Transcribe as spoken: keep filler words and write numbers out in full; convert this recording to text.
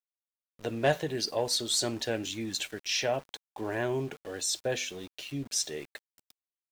The method is also sometimes used for chopped, ground, or especially cube steak.